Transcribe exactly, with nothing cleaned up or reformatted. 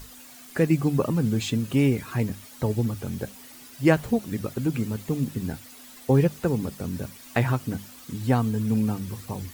ꯀꯔꯤꯒꯨꯝꯕ ꯑꯃ ꯂꯣꯏꯁꯤꯟꯒꯦ ꯍꯥꯏꯅ ꯇꯧꯕ ꯃꯇꯝꯗ ꯌꯥꯊꯣꯛꯂꯤꯕ ꯑꯗꯨꯒꯤ ꯃꯇꯨꯡ ꯏꯟꯅ ꯑꯣꯏꯔꯛꯇꯕ ꯃꯇꯝꯗ ꯑꯩꯍꯥꯛꯅ ꯌꯥꯝꯅ ꯅꯨꯡꯅꯥꯡꯕ ꯐꯥꯎꯏ ꯫